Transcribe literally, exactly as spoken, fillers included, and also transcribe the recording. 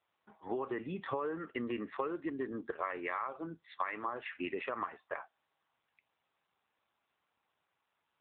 wurde Liedholm in den folgenden drei Jahren zweimal schwedischer Meister.